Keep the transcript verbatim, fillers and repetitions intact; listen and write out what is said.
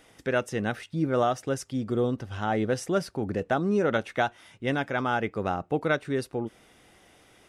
Inspiraci navštívila Slezský grunt v Háji ve Slezsku, kde tamní rodačka Jana Kramáriková pokračuje spolu